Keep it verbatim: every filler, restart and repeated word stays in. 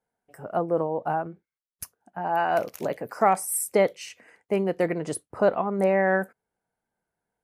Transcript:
a little, um, uh, like a cross stitch thing that they're going to just put on there.